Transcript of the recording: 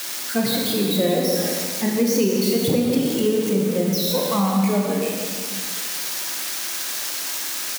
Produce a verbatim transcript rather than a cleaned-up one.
prosecutors and received a twenty-year sentence for armed robbery.